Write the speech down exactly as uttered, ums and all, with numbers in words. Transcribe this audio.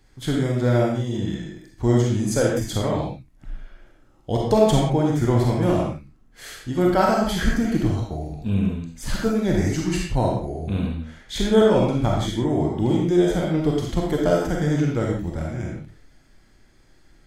홍철 위원장이 보여준 인사이트처럼 어떤 정권이 들어서면 이걸 까다없이 흔들기도 하고 음. 사근에 내주고 싶어하고 음. 신뢰를 얻는 방식으로 노인들의 삶을 더 두텁게 따뜻하게 해준다기보다는